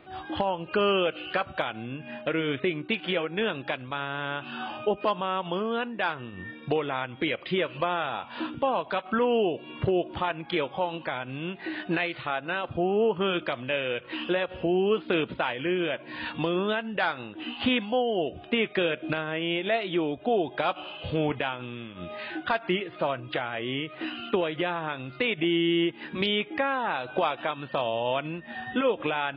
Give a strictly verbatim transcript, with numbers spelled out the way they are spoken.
ของเกิดกับกันหรือสิ่งที่เกี่ยวเนื่องกันมาอุปมาเหมือนดังโบราณเปรียบเทียบว่าพ่อกับลูกผูกพันเกี่ยวข้องกันในฐานะผู้ฮือกำเนิดและผู้สืบสายเลือดเหมือนดังขี้มูกที่เกิดในและอยู่กู้กับหูดังคติสอนใจตัวอย่างที่ดีมีก้ากว่ากำสอนลูกหลาน